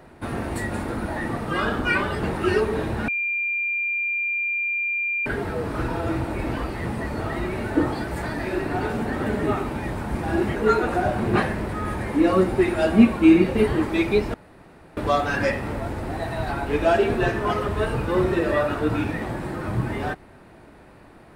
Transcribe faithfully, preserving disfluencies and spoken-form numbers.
या उससे अधिक देरी से छूटने की संभावना है। ये गाड़ी प्लेटफॉर्म नंबर दो से रवाना होगी।